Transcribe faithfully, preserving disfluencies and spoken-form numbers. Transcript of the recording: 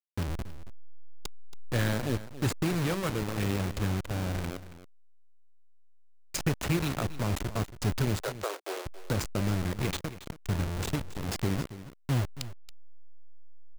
Eh, och det Steam gör då är egentligen eh, se till att man får att tonsätta bästa möjliga ersättning för den musik som är skriven.